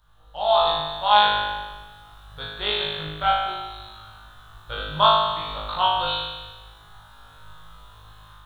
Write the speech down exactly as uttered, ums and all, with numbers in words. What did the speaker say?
awe-inspiring, but David confesses that it must be accomplished